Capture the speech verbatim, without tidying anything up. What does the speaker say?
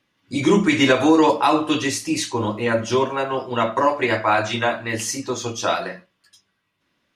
I gruppi di lavoro autogestiscono e aggiornano una propria pagina nel sito sociale.